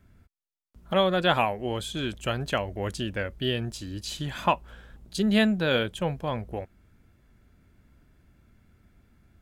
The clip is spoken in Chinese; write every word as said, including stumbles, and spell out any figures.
Hello， 大家好，我是转角国际的编辑七号。今天的重磅广